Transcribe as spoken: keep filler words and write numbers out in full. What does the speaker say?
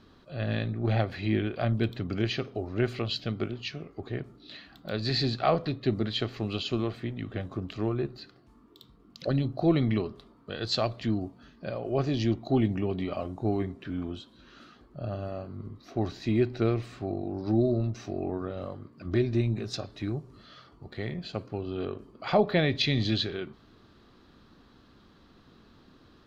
and we have here ambient temperature or reference temperature. Okay, uh, this is outlet temperature from the solar field. You can control it. On your cooling load, it's up to you. Uh, what is your cooling load you are going to use? Um, for theater, for room, for um, building, it's up to you. Okay, suppose uh, how can I change this? Uh,